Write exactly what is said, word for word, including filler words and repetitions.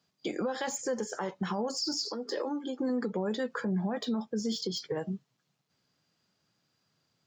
Die Überreste des alten Hauses und der umliegenden Gebäude können heute noch besichtigt werden.